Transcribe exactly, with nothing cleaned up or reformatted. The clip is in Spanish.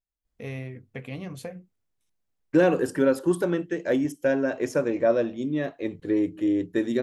eh, pequeña, no sé. Claro, es que verás, justamente ahí está la, esa delgada línea entre que te digan